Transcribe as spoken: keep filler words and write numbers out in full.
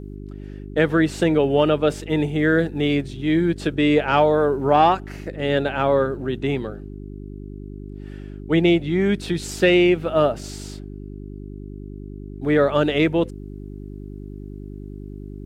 Every single one of us in here needs you to be our rock and our redeemer. We need you to save us. We are unable to